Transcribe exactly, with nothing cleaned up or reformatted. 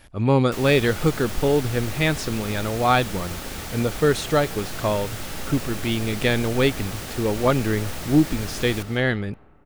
A moment later, Hooker pulled him handsomely on a wide one, and the first strike was called, Cooper being again awakened to a wondering, whooping state of merriment.